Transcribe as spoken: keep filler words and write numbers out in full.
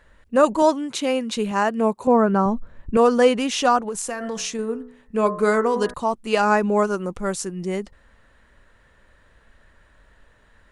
No golden chain she had, nor coronal, nor lady shod with sandal shoon, nor girdle that caught the eye more than the person did.